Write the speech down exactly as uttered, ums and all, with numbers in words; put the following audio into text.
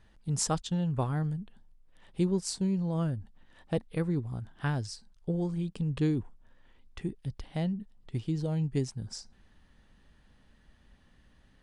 In such an environment, he will soon learn that everyone has all he can do to attend to his own business.